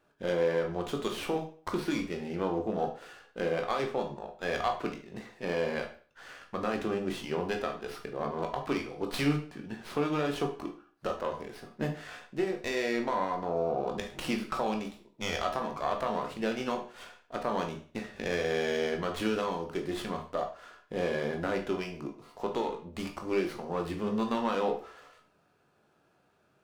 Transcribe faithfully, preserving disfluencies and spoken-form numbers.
えー、もうちょっとショックすぎてね、今僕も、えー、iPhone の、えー、アプリでね、えーまあ、ナイトウィング誌読んでたんですけど、あの、アプリが落ちるっていうね、それぐらいショックだったわけですよね。で、えー、まあ、あのね、顔に、えー、頭か、頭、左の頭に、ね、えー、まあ、銃弾を受けてしまった、えー、ナイトウィングことディック・グレイソンは自分の名前を